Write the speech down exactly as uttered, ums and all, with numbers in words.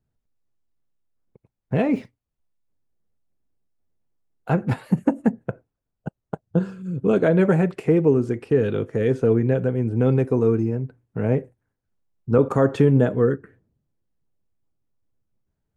Hey, I'm look, I never had cable as a kid, okay? So we know that means no Nickelodeon, right? No Cartoon Network.